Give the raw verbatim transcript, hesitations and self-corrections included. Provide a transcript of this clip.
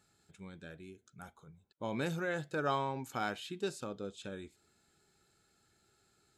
مجموعه دریغ نکنید. با مهر و احترام، فرشید سادات شریف.